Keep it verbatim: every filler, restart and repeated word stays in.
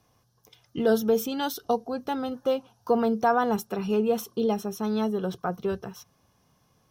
Los vecinos ocultamente comentaban las tragedias y las hazañas de los patriotas.